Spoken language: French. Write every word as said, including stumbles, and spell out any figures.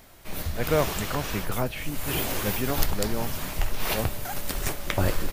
D'accord, mais quand c'est gratuit, tu sais, la violence, c'est de la violence. Tu vois. Ouais.